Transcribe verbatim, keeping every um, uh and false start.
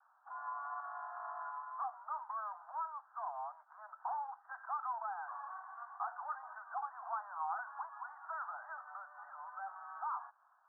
The number one song in all Chicagoland. According to W Y N R's weekly survey, here's the tune that's top.